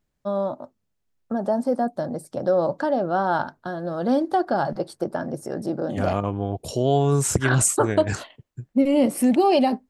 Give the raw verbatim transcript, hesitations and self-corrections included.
のまあ、男性だったんですけど、彼はあのレンタカーで来てたんですよ、自分で。いやー、もう幸運すぎますね。で、すごいラッ